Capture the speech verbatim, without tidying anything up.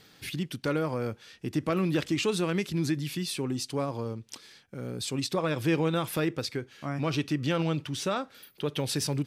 Philippe, tout à l'heure, euh, était pas loin de nous dire quelque chose. J'aurais aimé qu'il nous édifie sur l'histoire, euh, euh, sur l'histoire Hervé Renard-Faye, parce que ouais. moi, j'étais bien loin de tout ça. Toi, tu en sais sans doute